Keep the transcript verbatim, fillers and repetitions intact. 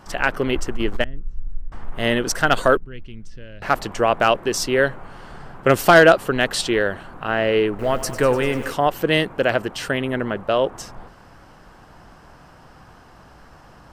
to acclimate to the event. And it was kind of heartbreaking to have to drop out this year. But I'm fired up for next year. I want to go in confident that I have the training under my belt.